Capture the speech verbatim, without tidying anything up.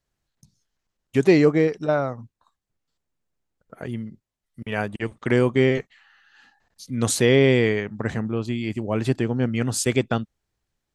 Yo te digo que la... Ay, mira, yo creo que, no sé, por ejemplo, si igual si estoy con mi amigo, no sé qué tanto